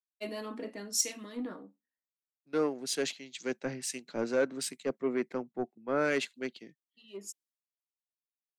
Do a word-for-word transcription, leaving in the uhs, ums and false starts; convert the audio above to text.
Ainda não pretendo ser mãe não. Não, você acha que a gente vai estar recém-casado, você quer aproveitar um pouco mais, como é que é? Isso.